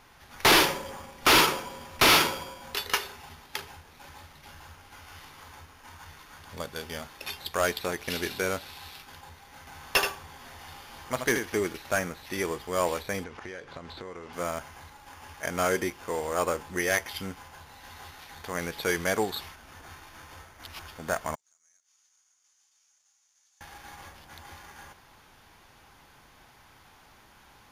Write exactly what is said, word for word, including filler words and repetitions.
Let the uh, spray soak in a bit better. Must be to do with the stainless steel as well. They seem to create some sort of uh, anodic or other reaction between the two metals. And that one will